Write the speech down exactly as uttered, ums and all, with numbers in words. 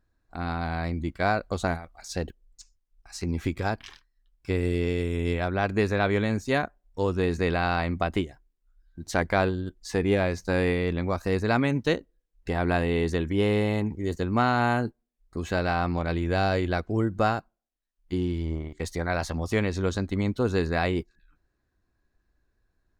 a indicar, o sea, a ser, a significar que hablar desde la violencia o desde la empatía. El chacal sería este lenguaje desde la mente, que habla desde el bien y desde el mal, que usa la moralidad y la culpa y gestiona las emociones y los sentimientos desde ahí.